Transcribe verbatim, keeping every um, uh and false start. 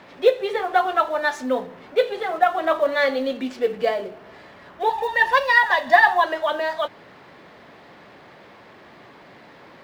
Depuis ça ndio kwenda kuona snow. Depuis ça ndio kwenda kuona nini beach baby girl. Mmefanya madam wame